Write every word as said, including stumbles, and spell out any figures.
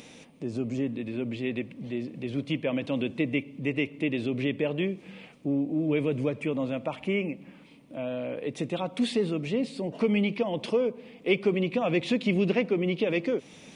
des, objets, des, objets, des, des, des outils permettant de détecter des objets perdus, où, où est votre voiture dans un parking, euh, et cetera. Tous ces objets sont communicants entre eux et communicants avec ceux qui voudraient communiquer avec eux.